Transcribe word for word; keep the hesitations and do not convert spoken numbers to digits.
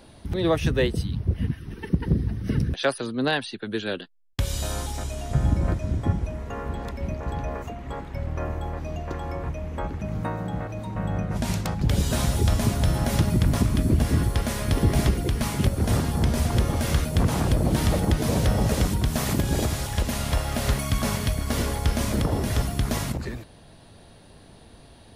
Ну или вообще дойти. Сейчас разминаемся и побежали.